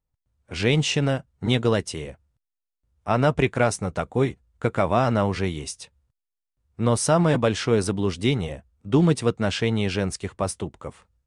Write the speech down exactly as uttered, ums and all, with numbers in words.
Женщина не Галатея. Она прекрасна такой, какова она уже есть. Но самое большое заблуждение — думать в отношении женских поступков,